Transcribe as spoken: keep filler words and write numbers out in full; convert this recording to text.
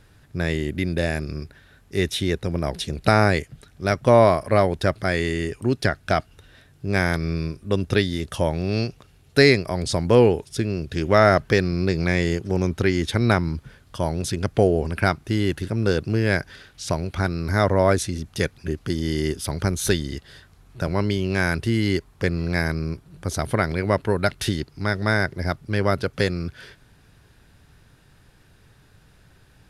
ในดินแดนเอเชียตะวันออกเฉียงใต้แล้วก็เราจะไปรู้จักกับงานดนตรีของเต้งองซอมเบิลซึ่งถือว่าเป็นหนึ่งในวงดนตรีชั้นนำของสิงคโปร์นะครับที่ถือกำเนิดเมื่อสองพันห้าร้อยสี่สิบเจ็ดหรือปีสองพันสี่แต่ว่ามีงานที่เป็นงานภาษาฝรั่งเรียกว่า productive มากๆนะครับไม่ว่าจะเป็น